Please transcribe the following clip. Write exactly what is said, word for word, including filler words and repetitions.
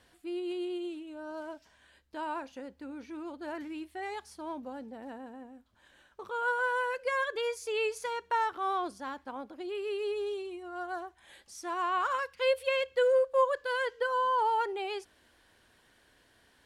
Fille, tâche toujours de lui faire son bonheur. Regarde ici ses parents attendris, sacrifier tout pour te donner.